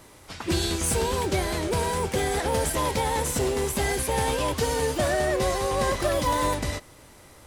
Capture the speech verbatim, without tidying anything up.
Misalnya kau sadar susah saya ku bawa.